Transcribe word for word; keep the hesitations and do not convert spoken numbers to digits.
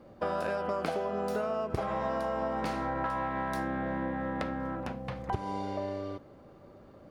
Er war wunderbar.